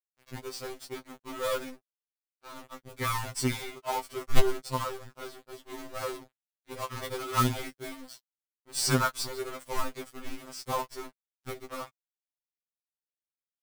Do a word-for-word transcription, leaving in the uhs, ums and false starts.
to the same snippet variety. And the guarantee after a period of time, as, as we know, you're not going to get a lot of things. Your synapses are going to fire differently, you're going to start to think about